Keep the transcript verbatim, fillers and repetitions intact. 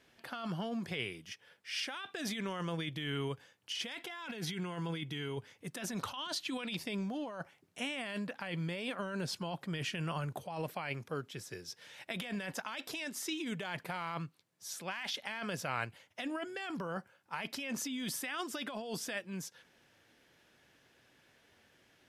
Com homepage. Shop as you normally do. Check out as you normally do. It doesn't cost you anything more, and I may earn a small commission on qualifying purchases. Again, that's ican'tseeyou.com slash Amazon. And remember, I Can't See You sounds like a whole sentence,